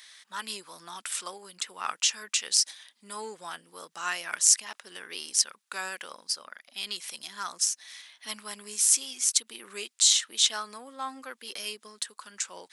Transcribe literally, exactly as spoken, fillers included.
Money will not flow into our churches. No one will buy our scapularies or girdles or anything else. And when we cease to be rich, we shall no longer be able to control